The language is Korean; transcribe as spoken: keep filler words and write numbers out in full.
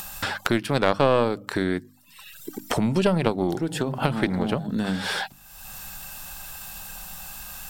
그 일종의 나사 그 본부장이라고 그렇죠. 할 수 있는 거죠. 어, 네.